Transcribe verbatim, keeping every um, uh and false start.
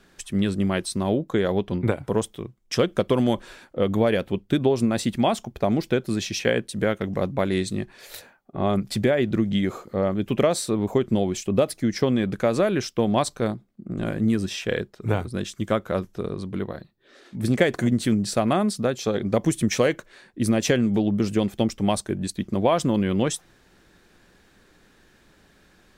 не занимается наукой, а вот он да. просто человек, которому говорят, вот ты должен носить маску, потому что это защищает тебя как бы от болезни, тебя и других. И тут раз выходит новость, что датские ученые доказали, что маска не защищает, да. значит, никак от заболеваний. Возникает когнитивный диссонанс, да, человек, допустим, человек изначально был убежден в том, что маска это действительно важно, он ее носит.